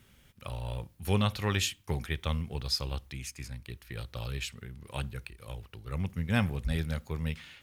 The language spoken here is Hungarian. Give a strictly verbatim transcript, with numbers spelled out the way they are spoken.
a vonatról, és konkrétan odaszaladt tíz-tizenkét fiatal, és adja ki autogramot. Még nem volt nehéz, mert akkor még